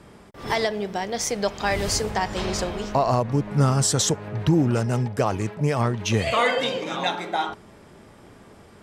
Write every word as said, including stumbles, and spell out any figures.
Alam niyo ba na si Doc Carlos yung tatay ni Zoe? Aabot na sa sukdulan ng galit ni R J. Starting na kita.